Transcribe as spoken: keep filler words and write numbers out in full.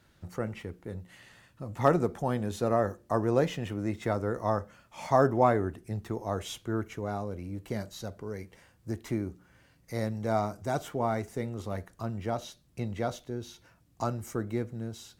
friendship. And part of the point is that our, our relationships with each other are hardwired into our spirituality. You can't separate the two. And uh, that's why things like unjust, injustice, unforgiveness,